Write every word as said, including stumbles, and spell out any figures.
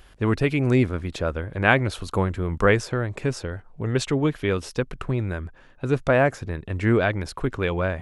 They were taking leave of each other, and Agnes was going to embrace her and kiss her, when Mister Wickfield stepped between them, as if by accident, and drew Agnes quickly away.